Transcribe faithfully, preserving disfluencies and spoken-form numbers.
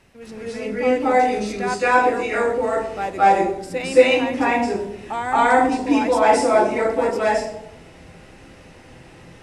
It was an Green Party, and she was stopped at the airport by the, by the same, same kinds of armed people I saw at the airport last